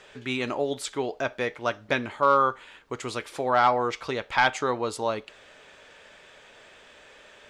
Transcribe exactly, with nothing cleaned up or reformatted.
Be an old school epic like Ben-Hur, which was like four hours. Cleopatra was like